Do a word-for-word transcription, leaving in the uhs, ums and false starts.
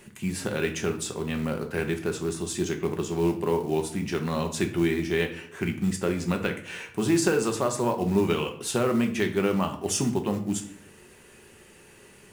Keith Richards o něm tehdy v té souvislosti řekl v rozhovoru pro Wall Street Journal, cituji, že je chlípný starý zmetek. Později se za svá slova omluvil. Sir Mick Jagger má osm potomků